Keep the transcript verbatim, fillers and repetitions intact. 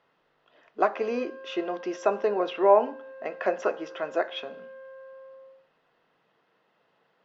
Luckily, she noticed something was wrong and cancelled his transaction.